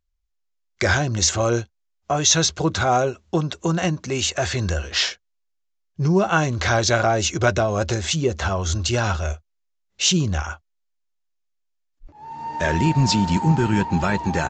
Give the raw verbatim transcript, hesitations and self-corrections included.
Geheimnisvoll, äußerst brutal und unendlich erfinderisch. Nur ein Kaiserreich überdauerte viertausend Jahre. China. Erleben Sie die unberührten Weiten der